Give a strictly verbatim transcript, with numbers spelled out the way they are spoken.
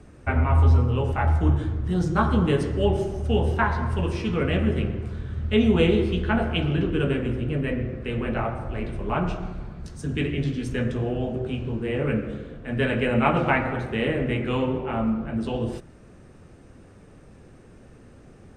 muffins and the low-fat food, there was nothing there. It's all full of fat and full of sugar and everything. Anyway, he kind of ate a little bit of everything, and then they went out later for lunch. Saint Peter introduced them to all the people there, and, and then again another banquet there, and they go um, and there's all the